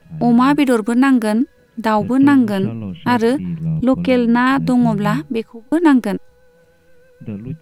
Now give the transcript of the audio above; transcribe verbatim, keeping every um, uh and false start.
अमा बेदरबो नांगोन, दाउबो नांगोन आरो लकेल ना दङब्ला बेखौबो नांगोन।